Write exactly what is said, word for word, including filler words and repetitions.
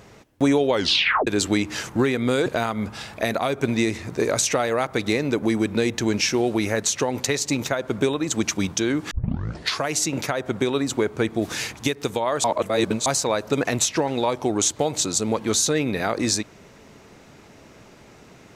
We always, as we re-emerge um, and open the, the Australia up again, that we would need to ensure we had strong testing capabilities, which we do, tracing capabilities where people get the virus, isolate them, and strong local responses. And what you're seeing now is the